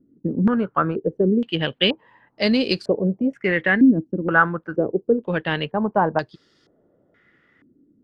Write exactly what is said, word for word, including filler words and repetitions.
उन्होंने कौमी असम्बली की हल्के एन ए एक सौ उनतीस के रिटर्निंग अफसर गुलाम मुर्तजा उपल को हटाने का मुतालबा किया।